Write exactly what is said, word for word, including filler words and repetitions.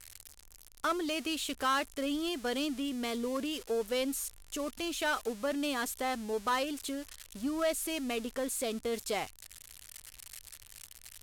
हमले दी शिकार त्रेइयें ब'रें दी मैलोरी ओवेन्स चोटें शा उबरने आस्तै मोबाइल च यूऐस्सए मेडिकल सेंटर च ऐ।